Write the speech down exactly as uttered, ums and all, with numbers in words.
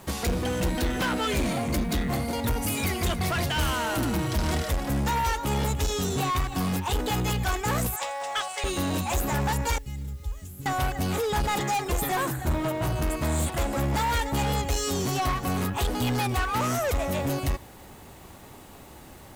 Vamos aí! Siga vai dar. Todo día en que te conocí, así estabas tan hermoso, lo mal de mis ojos. Recuerdo aquel día en que me enamoré.